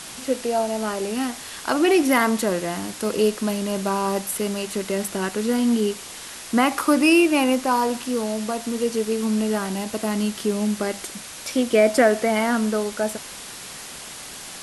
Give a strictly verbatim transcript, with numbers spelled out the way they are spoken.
छुट्टियाँ होने वाली हैं। अब मेरे एग्ज़ाम चल रहे हैं तो एक महीने बाद से मेरी छुट्टियाँ स्टार्ट हो जाएंगी। मैं खुद ही नैनीताल की हूँ बट मुझे जब भी घूमने जाना है, पता नहीं क्यों, बट ठीक है चलते हैं हम लोगों का।